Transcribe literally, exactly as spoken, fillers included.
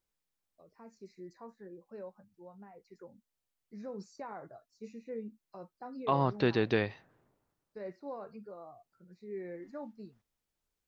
呃，它其实超市里会有很多卖这种肉馅儿的，其实是呃当地人哦，用来对对对，对做那个可能是肉饼